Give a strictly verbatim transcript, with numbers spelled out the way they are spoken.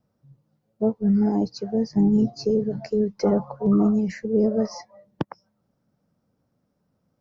babona ikibazo nk'iki bakihutira kubimenyesha ubuyobozi